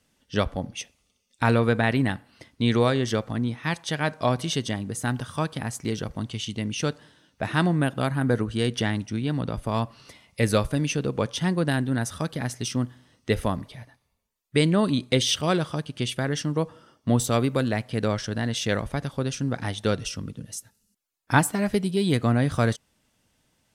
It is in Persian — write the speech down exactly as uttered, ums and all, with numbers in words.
ژاپن میشد. علاوه بر اینم نیروهای ژاپنی هر چقدر آتش جنگ به سمت خاک اصلی ژاپن کشیده میشد، به همون مقدار هم به روحیه جنگجویی مدافعا اضافه میشد و با چنگ و دندون از خاک اصلشون دفاع میکردن. به نوعی اشغال خاک کشورشون رو مساوی با لکه‌دار شدن شرافت خودشون و اجدادشون میدونستن. از طرف دیگه یگانای خارج